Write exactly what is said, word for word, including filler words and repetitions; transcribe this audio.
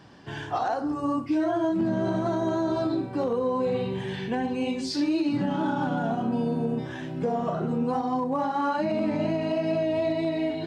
Aku kangen kowe nanging sliramu kok lunga wae.